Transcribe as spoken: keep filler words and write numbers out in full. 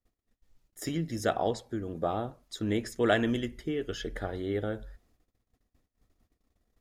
Ziel dieser Ausbildung war, zunächst wohl eine militärische Karriere.